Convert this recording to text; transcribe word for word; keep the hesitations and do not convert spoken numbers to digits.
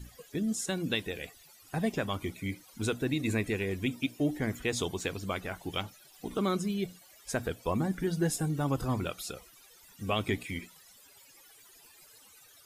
Une scène d'intérêt. Avec la banque Q, vous obtenez des intérêts élevés et aucun frais sur vos services bancaires courants. Autrement dit, ça fait pas mal plus de scènes dans votre enveloppe, ça. Banque Q.